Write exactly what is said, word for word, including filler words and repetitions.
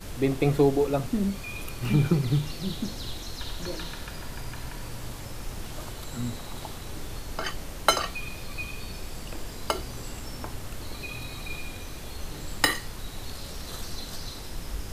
Binting subo lang. Hmm.